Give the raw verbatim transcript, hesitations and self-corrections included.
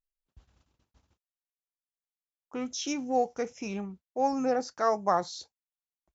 включи в окко фильм полный расколбас